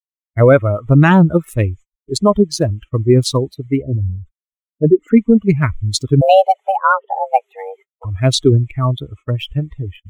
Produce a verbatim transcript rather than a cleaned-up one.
However, the man of faith is not exempt from the assaults of the enemy, and it frequently happens that immediately after a victory one has to encounter a fresh temptation.